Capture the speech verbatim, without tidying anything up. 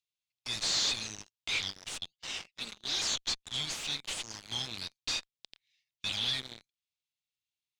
is so powerful. And lest you think for a moment that I'm